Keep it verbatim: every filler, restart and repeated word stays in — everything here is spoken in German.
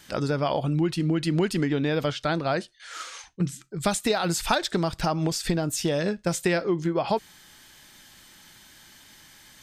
Also der war auch ein Multi, Multi, Multimillionär, der war steinreich. Und was der alles falsch gemacht haben muss finanziell, dass der irgendwie überhaupt